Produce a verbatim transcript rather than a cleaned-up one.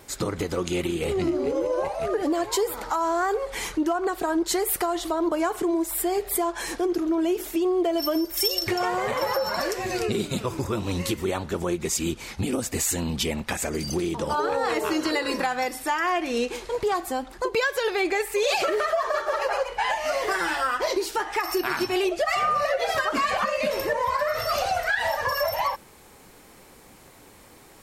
Store de drogherie. În acest an, doamna Francesca își va îmbăia frumusețea într-un ulei fin de levănțigă. Eu mă închipuiam că voi găsi miros de sânge în casa lui Guido. Ah, sângele lui Traversari. În piață. În piață îl vei găsi. Ah, își fac cațul cu Ghibelin. Își fac cațul.